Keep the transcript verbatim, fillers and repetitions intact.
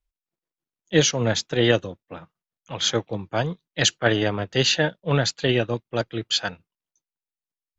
És una estrella doble; el seu company és per ella mateixa una estrella doble eclipsant.